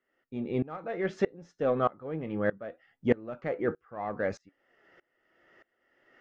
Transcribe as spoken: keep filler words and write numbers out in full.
in, in not that you're sitting still, not going anywhere, but you look at your progress.